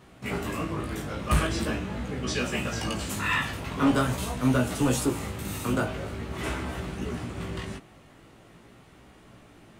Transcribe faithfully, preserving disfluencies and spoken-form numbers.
馬鹿自体お知らせいたします。I'm done. I'm done. Too much soup. I'm done.